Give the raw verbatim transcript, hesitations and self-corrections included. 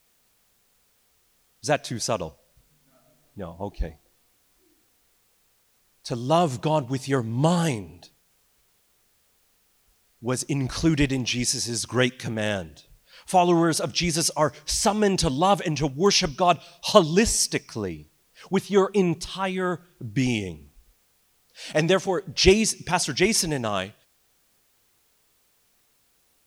Is that too subtle? No, okay. To love God with your mind was included in Jesus' great command. Followers of Jesus are summoned to love and to worship God holistically with your entire being. And therefore, Jason, Pastor Jason and I